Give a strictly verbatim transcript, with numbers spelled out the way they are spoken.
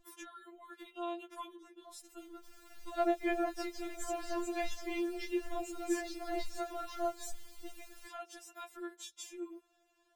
Just effort to